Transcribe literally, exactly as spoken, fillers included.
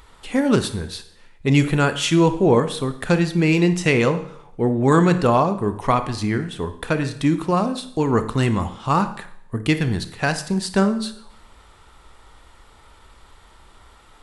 carelessness. And you cannot shoe a horse, or cut his mane and tail, or worm a dog, or crop his ears, or cut his dew claws, or reclaim a hawk, or give him his casting stones,